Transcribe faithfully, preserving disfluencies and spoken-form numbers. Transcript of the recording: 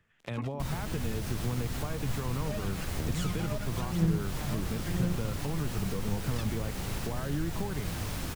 And what will happen is, is when they fly the drone over, it's a bit of a provocateur movement because the owners of the building will come out and be like, why are you recording?